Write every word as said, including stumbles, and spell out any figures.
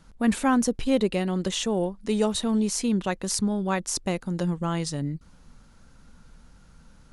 When Franz appeared again on the shore, the yacht only seemed like a small white speck on the horizon.